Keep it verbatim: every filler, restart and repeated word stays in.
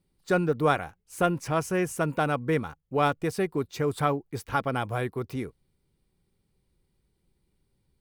चन्दद्वारा सन् छ सय सन्तानब्बेमा वा त्यसैको छेउछाउ स्थापना भएको थियो।